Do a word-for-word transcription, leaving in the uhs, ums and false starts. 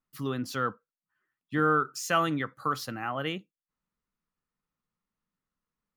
influencer, you're selling your personality.